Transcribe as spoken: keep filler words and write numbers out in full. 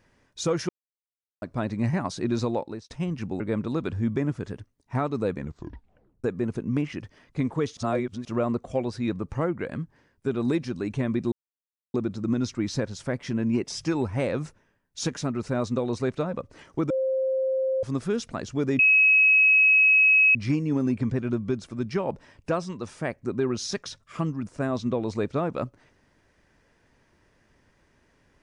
Social like painting a house. It is a lot less tangible. Program delivered. Who benefited? How do they benefit? That benefit measured? Can questions around the quality of the program that allegedly can be delivered to the ministry's satisfaction and yet still have six hundred thousand dollars left over? Were they in the first place? Were they genuinely competitive bids for the job? Doesn't the fact that there is six hundred thousand dollars left over